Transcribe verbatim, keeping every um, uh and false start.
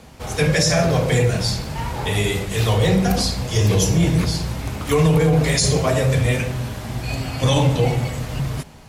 Está empezando apenas eh, el noventas y el dos miles. Yo no veo que esto vaya a tener pronto